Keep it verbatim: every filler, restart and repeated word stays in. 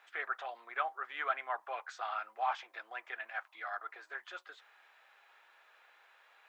newspaper told him we don't review any more books on Washington, Lincoln, and F D R because they're just as